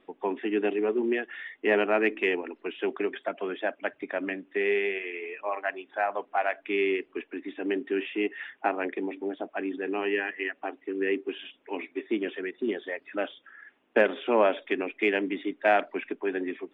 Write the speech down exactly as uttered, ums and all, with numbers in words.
o Concello de Ribadumia, e a verdade é que, bueno, pois eu creo que está todo xa prácticamente organizado para que, pois precisamente hoxe arranquemos con esa París de Noia e a partir de aí, pois os veciños e veciñas e aquelas persoas que nos queiran visitar, pois que poden disfrutar